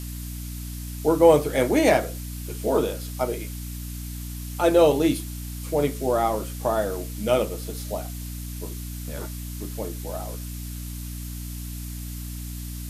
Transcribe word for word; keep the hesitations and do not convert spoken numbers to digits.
we're going through, and we haven't before this. I mean, I know at least twenty-four hours prior, none of us had slept for, yeah. for twenty-four hours.